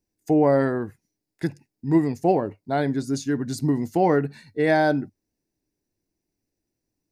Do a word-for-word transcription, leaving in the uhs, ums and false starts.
for moving forward, not even just this year, but just moving forward. And